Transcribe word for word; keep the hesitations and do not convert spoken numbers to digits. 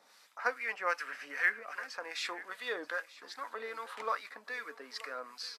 I hope you enjoyed the review. I know it's only a short review, but there's not really an awful lot you can do with these guns.